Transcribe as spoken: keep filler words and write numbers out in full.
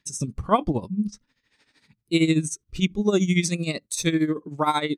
some problems is people are using it to write